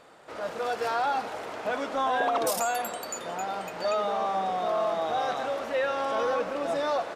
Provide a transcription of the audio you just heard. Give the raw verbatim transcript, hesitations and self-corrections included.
자, 들어가자. 발부터. 발. 자, 자, 들어오세요. 자, 그다음에 들어오세요.